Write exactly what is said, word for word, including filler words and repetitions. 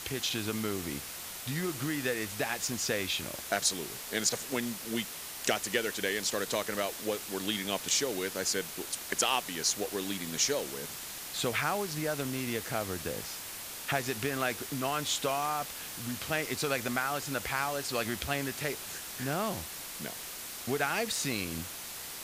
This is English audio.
pitched as a movie. Do you agree that it's that sensational? Absolutely. And it's when we got together today and started talking about what we're leading off the show with, I said it's obvious what we're leading the show with. So how has the other media covered this? Has it been like nonstop, replaying? It's like the Malice in the Palace, like replaying the tape? No. No. What I've seen